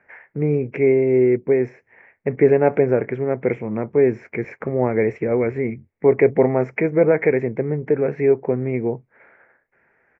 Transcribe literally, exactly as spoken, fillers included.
ni que pues empiecen a pensar que es una persona pues que es como agresiva o así, porque por más que es verdad que recientemente lo ha sido conmigo,